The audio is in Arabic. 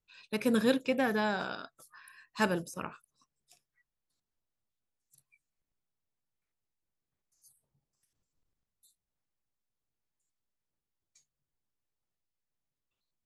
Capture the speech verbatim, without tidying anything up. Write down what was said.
لكن غير كده ده هبل بصراحة.